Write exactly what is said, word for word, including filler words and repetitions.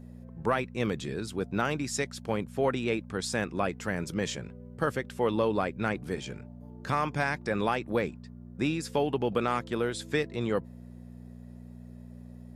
Bright images with ninety-six point four eight percent light transmission, perfect for low-light night vision. Compact and lightweight, these foldable binoculars fit in your